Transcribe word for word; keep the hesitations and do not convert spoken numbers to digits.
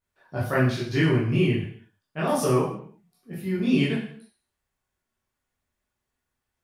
a friend should do in need. And also, if you need,